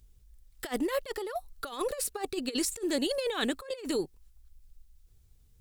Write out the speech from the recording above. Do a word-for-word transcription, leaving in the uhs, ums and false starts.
కర్ణాటకలో కాంగ్రెస్ పార్టీ గెలుస్తుందని నేను అనుకోలేదు.